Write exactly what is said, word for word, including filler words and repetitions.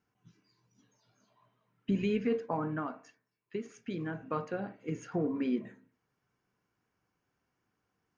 Believe it or not, this peanut butter is homemade.